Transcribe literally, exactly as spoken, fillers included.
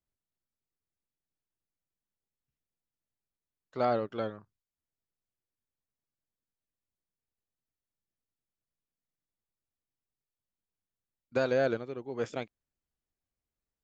Claro, claro. Dale, dale, no te preocupes, tranqui.